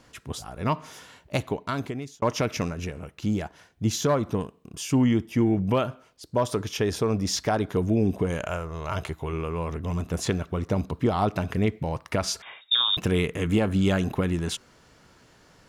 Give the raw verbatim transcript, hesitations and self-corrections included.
ci può stare, no? Ecco, anche nei social c'è una gerarchia. Di solito su YouTube, posto che ci sono discariche ovunque, eh, anche con la loro regolamentazione a qualità un po' più alta, anche nei podcast, mentre eh, via via in quelli del